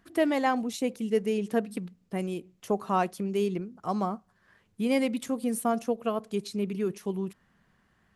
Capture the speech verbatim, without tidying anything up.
Muhtemelen bu şekilde değil. Tabii ki hani çok hakim değilim ama yine de birçok insan çok rahat geçinebiliyor. Çoluğu